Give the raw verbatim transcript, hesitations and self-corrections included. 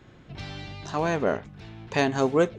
However, Penn Hogrick